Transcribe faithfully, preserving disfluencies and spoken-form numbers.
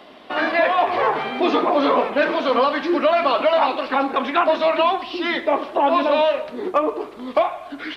Pozor, pozor, hned pozor, hlavičku doleva, doleva, trošku. Kam, kam říkáte? Pozor, do vši. Pozor.